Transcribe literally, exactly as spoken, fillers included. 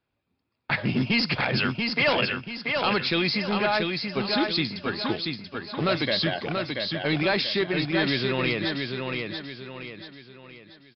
I mean, these guys are he's feeling it. He's feeling I'm a chili season guy, chili season but soup season's pretty cool. Season's pretty cool. I'm not a big soup guy. I'm not a big soup. I mean, the guy's shipping his beer because they don't want to end.